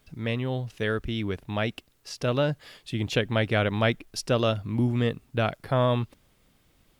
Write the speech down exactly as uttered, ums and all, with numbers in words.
Manual Therapy with Mike Stella. So you can check Mike out at mike stella movement dot com.